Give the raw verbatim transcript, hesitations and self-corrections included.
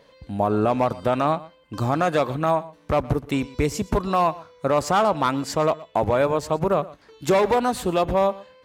मल्लमर्दन, घन जघन प्रभृति पेशीपूर्ण रसाल मांसल अवयव सबुर यौवन सुलभ